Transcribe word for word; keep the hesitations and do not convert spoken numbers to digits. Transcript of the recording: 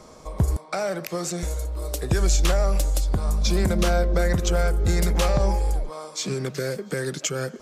I had a pussy, and give it Chanel. She in the back, back of the trap, eating it raw. She in the back, back of the trap.